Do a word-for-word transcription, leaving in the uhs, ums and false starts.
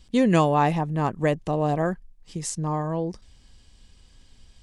"You know I have not read the letter," he snarled.